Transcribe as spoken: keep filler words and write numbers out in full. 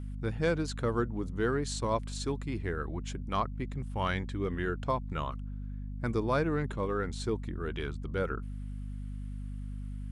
The head is covered with very soft silky hair which should not be confined to a mere top knot, and the lighter in color and silkier it is, the better.